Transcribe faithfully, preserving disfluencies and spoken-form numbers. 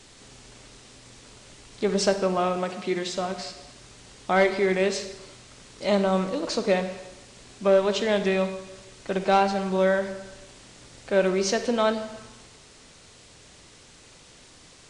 Give it a second to load. My computer sucks. Alright, here it is. And um, it looks okay. But what you're going to do, go to Gaussian blur, go to reset to none.